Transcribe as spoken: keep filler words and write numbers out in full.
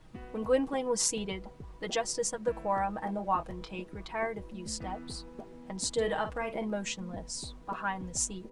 When Gwynplaine was seated, the Justice of the Quorum and the Wapentake retired a few steps, and stood upright and motionless behind the seat.